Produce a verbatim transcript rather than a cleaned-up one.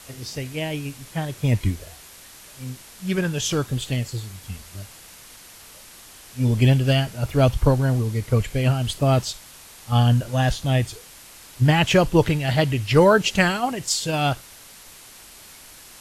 that you say, yeah, you, you kind of can't do that. I mean, even in the circumstances of the team. But you will get into that uh, throughout the program. We will get Coach Boeheim's thoughts on last night's matchup. Looking ahead to Georgetown, it's uh,